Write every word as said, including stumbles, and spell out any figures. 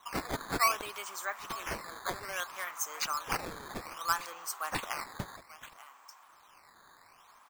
consolidated his reputation with regular appearances on the London's West End.